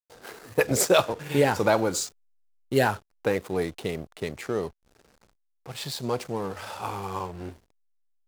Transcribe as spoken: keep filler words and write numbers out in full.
And so, yeah. so that was, yeah, thankfully came came true. But it's just a much more, um,